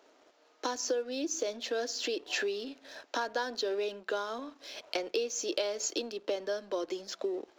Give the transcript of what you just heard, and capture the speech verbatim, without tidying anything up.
Pasir Ris Central Street three, Padang Jeringau, and A C S Independent Boarding School.